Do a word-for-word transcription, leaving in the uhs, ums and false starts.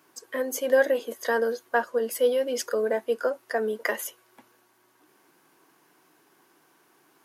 Han sido registrados bajo el sello discográfico Kamikaze.